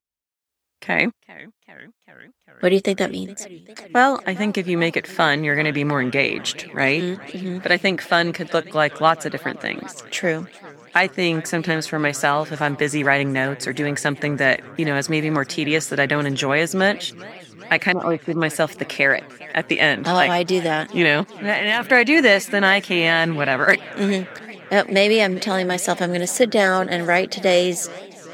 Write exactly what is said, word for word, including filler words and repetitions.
Okay. What do you think that means? Well, I think if you make it fun, you're going to be more engaged, right? Mm-hmm. But I think fun could look like lots of different things. True. I think sometimes for myself, if I'm busy writing notes or doing something that, you know, is maybe more tedious that I don't enjoy as much, I kind of always give myself the carrot at the end. Oh, like, I do that. You know, and after I do this, then I can, whatever. Mm-hmm. Uh, maybe I'm telling myself I'm going to sit down and write today's